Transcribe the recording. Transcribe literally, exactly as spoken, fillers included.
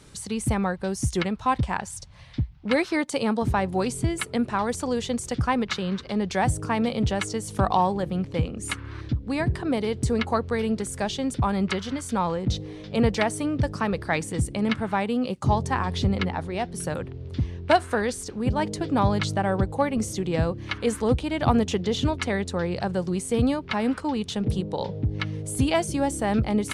University San Marcos Student Podcast. We're here to amplify voices, empower solutions to climate change, and address climate injustice for all living things. We are committed to incorporating discussions on Indigenous knowledge, in addressing the climate crisis, and in providing a call to action in every episode. But first, we'd like to acknowledge that our recording studio is located on the traditional territory of the Luiseño Payam Cowichan people. C S U S M and its